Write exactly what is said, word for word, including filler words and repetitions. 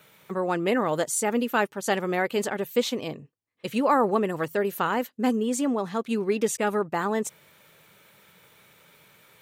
Number one mineral that seventy-five percent of Americans are deficient in. If you are a woman over thirty-five, magnesium will help you rediscover balance